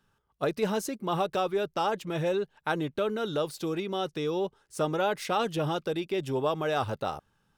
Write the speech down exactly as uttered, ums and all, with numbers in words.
ઐતિહાસિક મહાકાવ્ય Taj Mahal N eternal લવ સ્ટોરીમાં તેઓ સમ્રાટ શાહજહાં તરીકે જોવા મળ્યા હતા.